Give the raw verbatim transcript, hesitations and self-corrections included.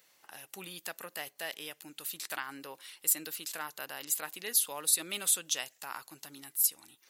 eh, pulita, protetta e appunto filtrando, essendo filtrata dagli strati del suolo, sia meno soggetta a contaminazioni.